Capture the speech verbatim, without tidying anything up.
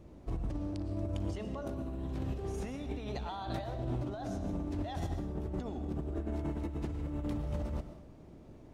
Simple, C T R L plus F two.